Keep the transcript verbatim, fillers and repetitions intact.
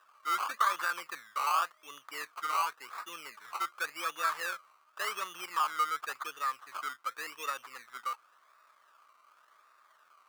दोषी पाए जाने के बाद उनके चुनाव से शून्य घोषित कर दिया गया है। कई गंभीर मामलों में चर्चित रामशेषुल पटेल को राज्य मंत्री का